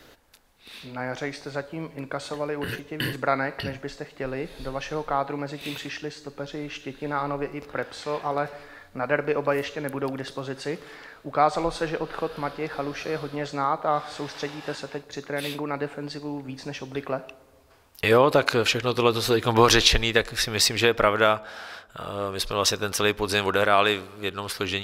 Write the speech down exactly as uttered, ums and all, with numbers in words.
Na jaře jste zatím inkasovali určitě víc branek, než byste chtěli. Do vašeho kádru mezi tím přišli stopeři Štětina a nově i Prepsl, ale na derby oba ještě nebudou k dispozici. Ukázalo se, že odchod Matěje Chaluše je hodně znát a soustředíte se teď při tréninku na defenzivu víc než obvykle? Jo, tak všechno tohle, co teď bylo řečený, tak si myslím, že je pravda. My jsme vlastně ten celý podzim odehráli v jednom složení